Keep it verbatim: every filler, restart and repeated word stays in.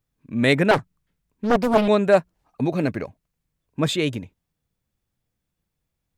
ꯃꯦꯘꯅꯥ, ꯃꯗꯨ ꯑꯩꯉꯣꯟꯗ ꯑꯃꯨꯛ ꯍꯟꯅ ꯄꯤꯔꯛꯑꯣ꯫ ꯃꯁꯤ ꯑꯩꯒꯤꯅꯤ!